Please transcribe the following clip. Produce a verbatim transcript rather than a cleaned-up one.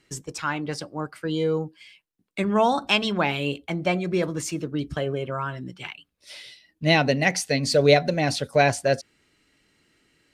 the time doesn't work for you, enroll anyway, and then you'll be able to see the replay later on in the day. Now, the next thing, so we have the masterclass. That's